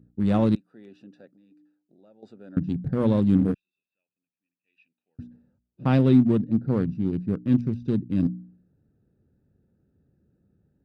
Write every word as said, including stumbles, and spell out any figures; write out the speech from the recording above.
reality creation technique, levels of energy, parallel universe communication course. Highly would encourage you, if you're interested in